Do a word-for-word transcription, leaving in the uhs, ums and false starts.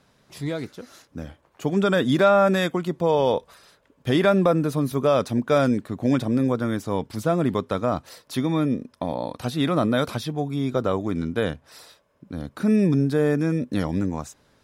중요하겠죠. 네. 조금 전에 이란의 골키퍼 베이란 반드 선수가 잠깐 그 공을 잡는 과정에서 부상을 입었다가 지금은 어, 다시 일어났나요? 다시 보기가 나오고 있는데 네, 큰 문제는 예, 없는 것 같습니다.